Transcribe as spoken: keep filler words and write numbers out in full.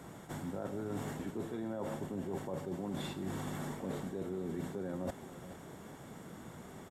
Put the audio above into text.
Dar jucătorii mei au făcut un joc foarte bun și consider victoria noastră